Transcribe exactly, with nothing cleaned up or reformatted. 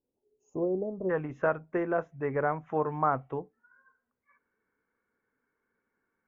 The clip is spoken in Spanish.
Suelen realizar telas de gran formato.